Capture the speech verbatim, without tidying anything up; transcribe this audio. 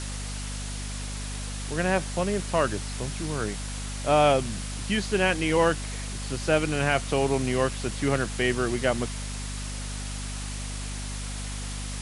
We're going to have plenty of targets. Don't you worry. Uh, Houston at New York. It's a seven and a half total. New York's a two hundred favorite. We got Mc